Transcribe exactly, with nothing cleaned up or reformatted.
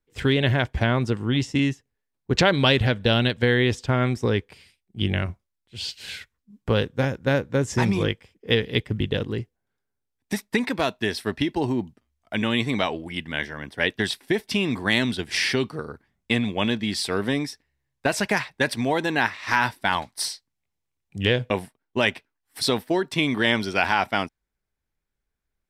three and a half pounds of Reese's, which I might have done at various times, like, you know, just, but that, that, that seems I mean, like it, it could be deadly. Just think about this for people who know anything about weed measurements, right? There's fifteen grams of sugar in one of these servings. That's like a, that's more than a half ounce. Yeah. Of like, so fourteen grams is a half ounce.